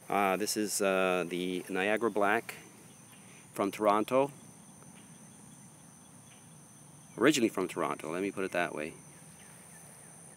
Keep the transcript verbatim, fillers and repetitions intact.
Uh, this is uh, the Niagara Black from Toronto. Originally from Toronto, let me put it that way.